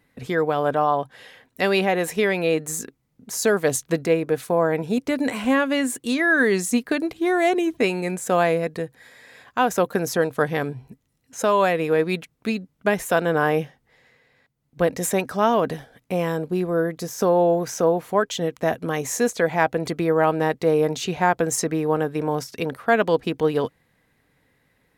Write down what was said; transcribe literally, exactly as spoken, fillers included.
hear well at all. And we had his hearing aids serviced the day before, and he didn't have his ears. He couldn't hear anything. And so I had to, I was so concerned for him. So anyway, we, we, my son and I went to Saint Cloud, and we were just so, so fortunate that my sister happened to be around that day, and she happens to be one of the most incredible people you'll